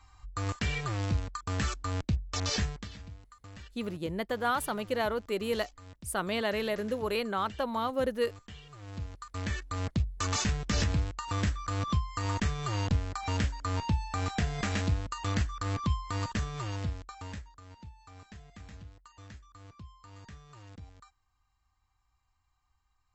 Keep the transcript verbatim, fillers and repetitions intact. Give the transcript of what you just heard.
இவர் என்னத்த தான் சமைக்கிறாரோ தெரியல, சமையல் அறையில இருந்து ஒரே நாத்தமா வருது.